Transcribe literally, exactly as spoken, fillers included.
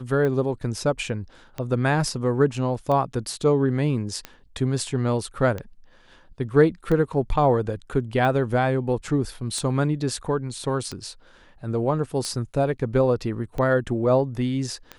very little conception of the massive original thought that still remains to Mister Mill's credit. The great critical power that could gather valuable truth from so many discordant sources, and the wonderful synthetic ability required to weld these